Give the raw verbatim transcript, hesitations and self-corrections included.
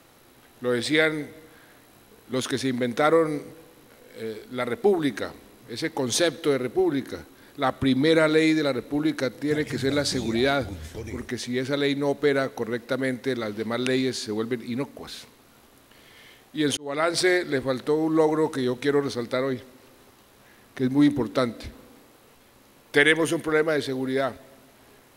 Lo decían los que se inventaron eh, la República, ese concepto de República. La primera ley de la República tiene que ser la seguridad, porque si esa ley no opera correctamente, las demás leyes se vuelven inocuas. Y en su balance le faltó un logro que yo quiero resaltar hoy, que es muy importante. Tenemos un problema de seguridad.